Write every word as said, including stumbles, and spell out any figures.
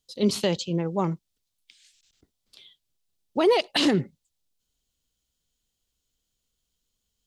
in thirteen oh one. When it